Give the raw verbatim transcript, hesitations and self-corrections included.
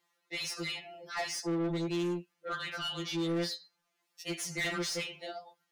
Basically, high school maybe, early college years. Kids never say no.